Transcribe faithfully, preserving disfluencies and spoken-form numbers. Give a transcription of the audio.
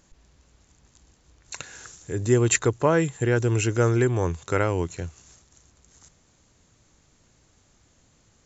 девочка пай рядом жиган лимон караоке